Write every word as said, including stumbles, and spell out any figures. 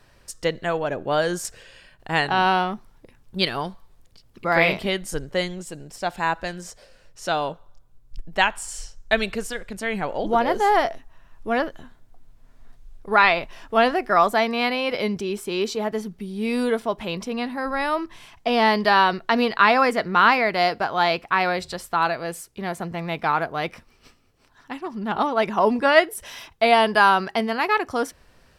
didn't know what it was. And, uh, you know, right. grandkids and things and stuff happens. So that's, I mean, consider, considering how old one it is. One of the, one of the, right. One of the girls I nannied in D C, she had this beautiful painting in her room. And, um, I mean, I always admired it, but, like, I always just thought it was, you know, something they got at, like, I don't know, like Home Goods. And, um, and then I got a close